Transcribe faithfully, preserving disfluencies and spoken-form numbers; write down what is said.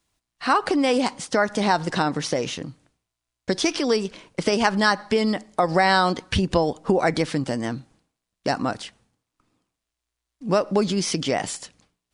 how can they start to have the conversation? Particularly if they have not been around people who are different than them that much. What would you suggest?